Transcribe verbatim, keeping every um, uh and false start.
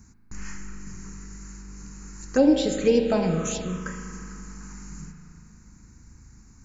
в том числе и помощник.